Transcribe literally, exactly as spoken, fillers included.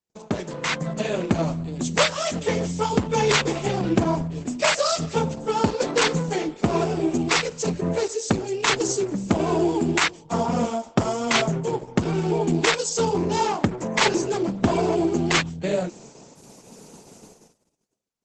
Hell no. Where I came from, baby, hell no. Cause I come from a different color. I can take you places you ain't never seen before. Uh, uh, ooh, ooh. Never so loud, but it's not my own. Hell